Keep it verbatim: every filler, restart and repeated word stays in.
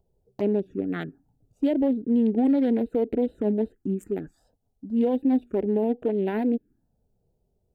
emocional. Siervos, ninguno de nosotros somos islas. Dios nos formó con la